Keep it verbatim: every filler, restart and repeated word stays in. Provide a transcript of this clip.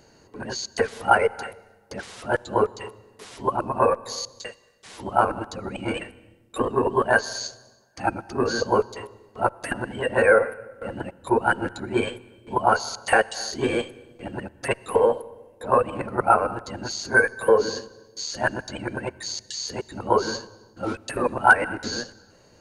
mystified, befuddled, flummoxed, floundering, clueless, bamboozled, up in the air, in a quandary, lost at sea, in a pickle, going around in circles, sending mixed signals of two minds.